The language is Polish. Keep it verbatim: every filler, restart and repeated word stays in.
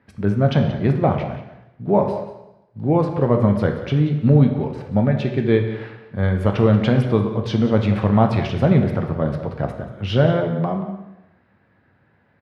Bez znaczenia, jest ważne. Głos. Głos prowadzącego, czyli mój głos. W momencie, kiedy zacząłem często otrzymywać informacje, jeszcze zanim wystartowałem z podcastem, że mam